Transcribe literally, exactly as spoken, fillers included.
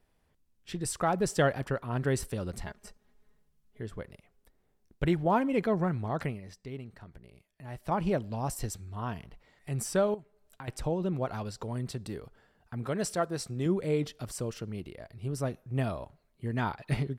She described the start after Andre's failed attempt. Here's Whitney. But he wanted me to go run marketing in his dating company, and I thought he had lost his mind. And so I told him what I was going to do. I'm going to start this new age of social media. And he was like, no, you're not. You're